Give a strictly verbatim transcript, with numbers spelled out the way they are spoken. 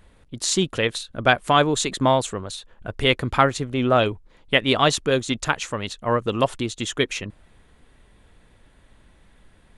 Its sea cliffs, about five or six miles from us, appear comparatively low, yet the icebergs detached from it are of the loftiest description.